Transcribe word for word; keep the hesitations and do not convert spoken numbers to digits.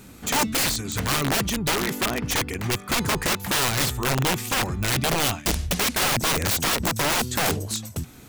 Two pieces of our legendary fried chicken with crinkle-cut fries for only four ninety-nine. Big ideas start with the right tools.